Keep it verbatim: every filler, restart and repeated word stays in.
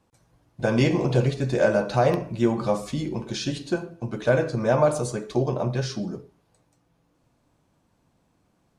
Daneben unterrichtete er Latein, Geographie und Geschichte und bekleidete mehrmals das Rektorenamt der Schule.